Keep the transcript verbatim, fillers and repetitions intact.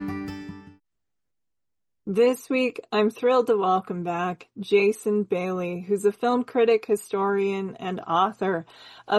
This week, I'm thrilled to welcome back Jason Bailey, who's a film critic, historian, and author of